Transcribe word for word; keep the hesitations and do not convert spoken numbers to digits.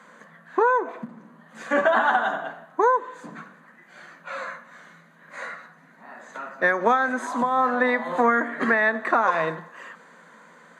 Woo! Woo! And one small leap for mankind.